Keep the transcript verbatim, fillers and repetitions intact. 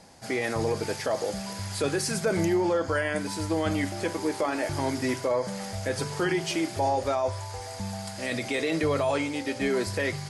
be in a little bit of trouble. So this is the Mueller brand. This is the one you typically find at Home Depot. It's a pretty cheap ball valve, and to get into it, all you need to do is take